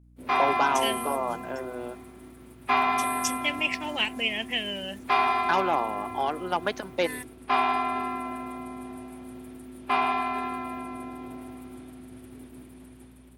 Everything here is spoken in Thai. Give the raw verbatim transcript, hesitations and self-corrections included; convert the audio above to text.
เบาๆก่อนเออฉันจะไม่เข้าวัดเลยนะเธอเอาหรออ๋อเราไม่จำเป็น